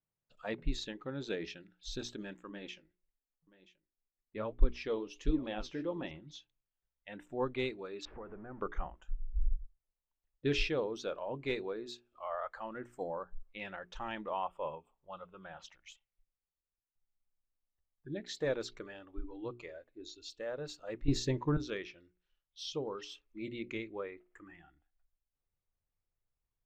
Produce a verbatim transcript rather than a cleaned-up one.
I P synchronization system information. The output shows two master domains and four gateways for the member count. This shows that all gateways are accounted for and are timed off of one of the masters. The next status command we will look at is the status I P synchronization source media gateway command.